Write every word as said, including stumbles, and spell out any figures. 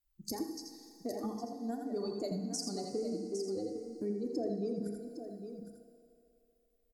Okay? En apprenant, il a établi ce qu'on appelle, ce qu'on appelle un état libre.